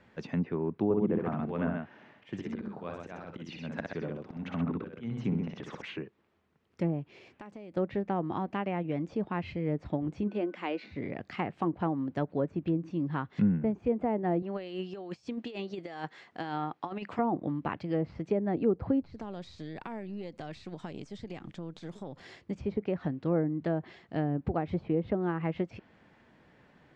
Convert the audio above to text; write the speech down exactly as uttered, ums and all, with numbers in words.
全球多地的两国呢，十几个国家和地区呢，采取了不同程度的边境免税措施。对，大家也都知道，我们澳大利亚原计划是从今天开始开放宽我们的国际边境哈，嗯，但现在呢，因为有新变异的呃 Omicron， 我们把这个时间呢又推迟到了十二月的十五号，也就是两周之后。那其实给很多人的呃，不管是学生啊，还是